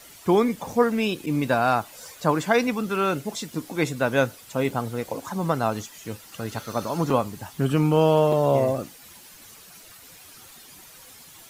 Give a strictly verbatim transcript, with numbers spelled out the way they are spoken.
Don't Call Me입니다. 자, 우리 샤이니 분들은 혹시 듣고 계신다면 저희 방송에 꼭 한 번만 나와주십시오. 저희 작가가 너무 좋아합니다. 요즘 뭐 예.